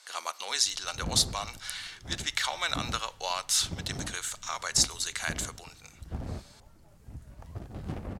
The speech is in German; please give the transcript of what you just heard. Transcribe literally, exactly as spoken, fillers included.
Grammert-Neusiedl an der Ostbahn wird wie kaum ein anderer Ort mit dem Begriff Arbeitslosigkeit verbunden.